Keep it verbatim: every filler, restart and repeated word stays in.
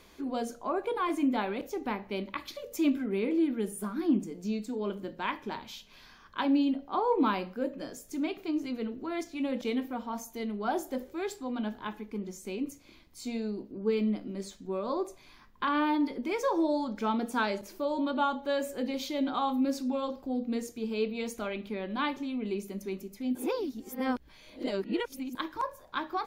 who was organizing director back then, actually temporarily resigned due to all of the backlash. I mean, oh my goodness. To make things even worse, you know, Jennifer Hostin was the first woman of African descent to win Miss World. And there's a whole dramatized film about this edition of Miss World called Misbehavior, starring Keira Knightley, released in twenty twenty. No, no, you know, I can't, I can't